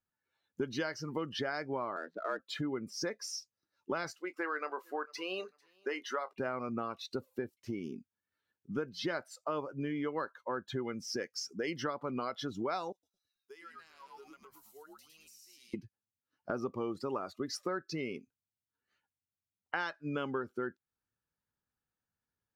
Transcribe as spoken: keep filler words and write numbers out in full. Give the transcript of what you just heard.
The Jacksonville Jaguars are two and six. Last week they were number fourteen. They dropped down a notch to fifteen. The Jets of New York are two and six. They drop a notch as well. They are now the number fourteen seed as opposed to last week's thirteen. At number thirteen,